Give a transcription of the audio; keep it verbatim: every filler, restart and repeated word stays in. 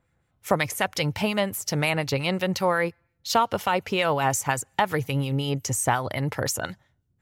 From accepting payments to managing inventory, Shopify P O S has everything you need to sell in person.